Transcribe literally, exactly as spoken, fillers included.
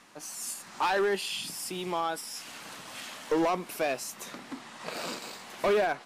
Irish Sea Moss Lumpfest. Oh yeah,